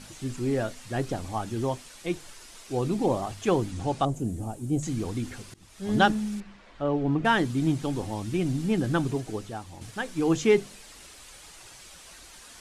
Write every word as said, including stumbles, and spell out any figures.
实主义来讲的话，就是说，哎，我如果救你或帮助你的话，一定是有利可图。嗯、那呃，我们刚才林林总总哈念念了那么多国家哈，那有些